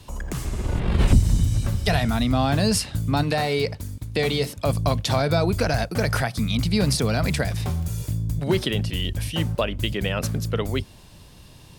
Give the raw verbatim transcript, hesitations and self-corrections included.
G'day, Money Miners. Monday, thirtieth of October. We've got a we've got a cracking interview in store, don't we, Trev? Wicked interview. A few bloody big announcements, but a week